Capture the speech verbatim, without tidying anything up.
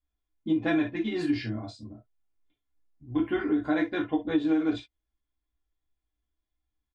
internetteki iz düşümü aslında. Bu tür karakter toplayıcıları da